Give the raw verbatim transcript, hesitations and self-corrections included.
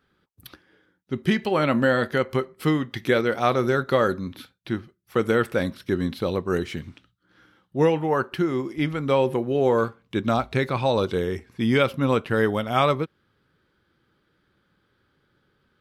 The people in America put food together out of their gardens to for their Thanksgiving celebration. World War Two, even though the war did not take a holiday, the U S military went out of it